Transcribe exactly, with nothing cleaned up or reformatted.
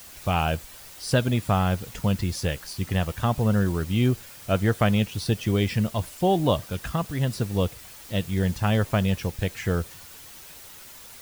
five, seven five two six. You can have a complimentary review of your financial situation, a full look, a comprehensive look at your entire financial picture.